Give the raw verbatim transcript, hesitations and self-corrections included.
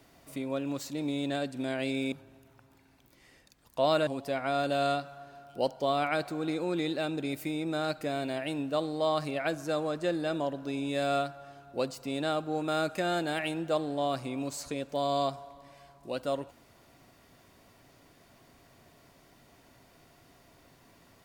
والمسلمين أجمعين. قال تعالى: والطاعة لأولي الأمر فيما كان عند الله عز وجل مرضيا، واجتناب ما كان عند الله مسخطا، وترك